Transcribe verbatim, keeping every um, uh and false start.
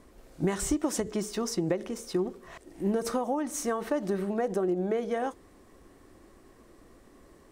Merci pour cette question, c'est une belle question. Notre rôle, c'est en fait de vous mettre dans les meilleures